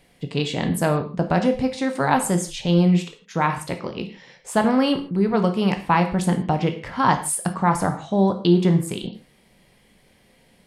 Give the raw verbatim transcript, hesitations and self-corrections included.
education. So the budget picture for us has changed drastically. Suddenly, we were looking at five percent budget cuts across our whole agency.